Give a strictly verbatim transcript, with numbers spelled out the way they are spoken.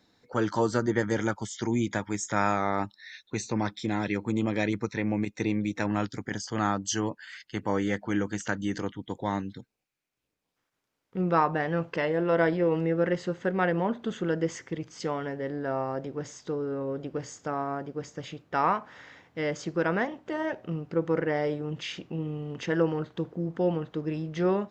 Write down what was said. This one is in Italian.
qualcosa deve averla costruita questa, questo macchinario, quindi magari potremmo mettere in vita un altro personaggio che poi è quello che sta dietro a tutto quanto. Va bene, ok. Allora io mi vorrei soffermare molto sulla descrizione del- di questo- di questa, di questa città. Eh, sicuramente mm, proporrei un, ci- un cielo molto cupo, molto grigio,